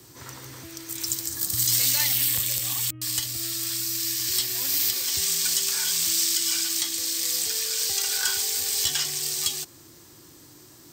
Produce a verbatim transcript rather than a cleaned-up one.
வெங்காயமும் போட்டுக்கிறோம்.